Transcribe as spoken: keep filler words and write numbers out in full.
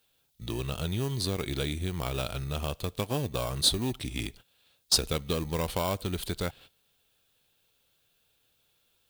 دون أن ينظر إليهم على أنها تتغاضى عن سلوكه. ستبدأ المرافعات الافتتاحية